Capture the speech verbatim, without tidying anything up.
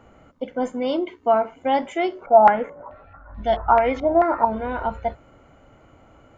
It was named for Frederick Royce, the original owner of the town.